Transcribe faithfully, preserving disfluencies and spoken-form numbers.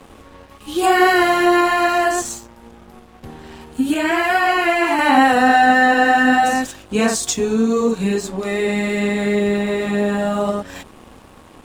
Yes. Yes. Yes to His will.